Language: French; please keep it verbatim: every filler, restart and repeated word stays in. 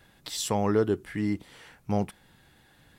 qui sont là depuis mon